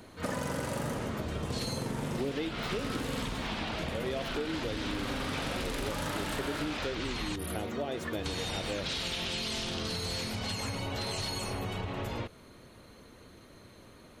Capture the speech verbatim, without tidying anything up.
Were they killed? Very often when you watch the activities, don't you? You have wise men and they have a